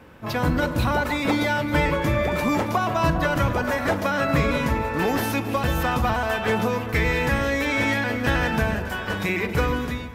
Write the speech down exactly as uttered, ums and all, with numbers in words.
जनथारिया में धूपवा जरबले बानी मुस पर सवार होके आई अंगना हे गौरी।